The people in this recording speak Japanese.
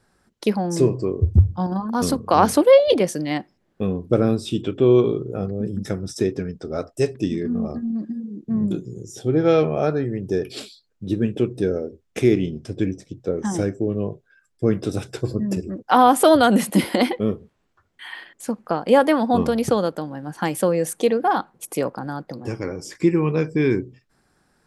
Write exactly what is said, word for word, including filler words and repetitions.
基本。そうそう。ああ、そっか。あ、うんうん。それいいですね。うん、バランスシートとあのインカムステートメントがあってっていううんうのは、んうんうん。でそれがある意味で自分にとっては経理にたどり着いたはい。最高のポイントだと思ってる。うんうん。ああ、そうなんですね。うん、そっか。いや、でもうん。本当にそうだと思います。はい。そういうスキルが必要かなって思います。だからスキルもなく、